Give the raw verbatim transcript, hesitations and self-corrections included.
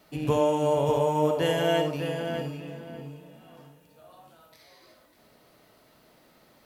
بودنی